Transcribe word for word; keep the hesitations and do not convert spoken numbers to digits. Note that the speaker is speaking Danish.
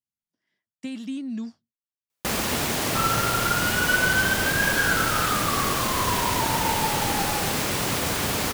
Det er lige nu.